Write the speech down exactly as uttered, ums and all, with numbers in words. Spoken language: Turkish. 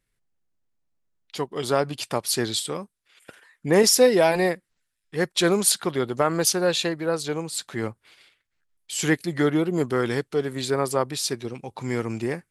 Çok özel bir kitap serisi o. Neyse yani hep canım sıkılıyordu. Ben mesela şey biraz canımı sıkıyor. Sürekli görüyorum ya böyle hep böyle vicdan azabı hissediyorum okumuyorum diye.